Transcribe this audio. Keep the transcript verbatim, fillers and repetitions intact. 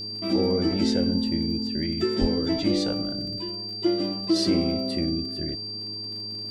four, E seven, two, three, four, G seven, C two, three.